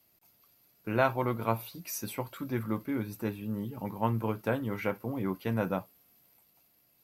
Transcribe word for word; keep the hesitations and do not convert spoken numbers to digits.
L'art holographique s'est surtout développé aux États-Unis, en Grande-Bretagne, au Japon et au Canada.